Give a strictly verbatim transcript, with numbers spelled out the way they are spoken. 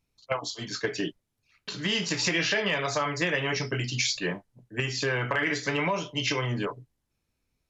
свои дискотеки. Видите, все решения, на самом деле, они очень политические. Ведь правительство не может ничего не делать.